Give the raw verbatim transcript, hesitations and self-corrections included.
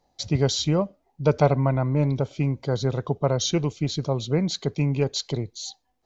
Investigació, determenament de finques i recuperació d'ofici dels béns que tingui adscrits.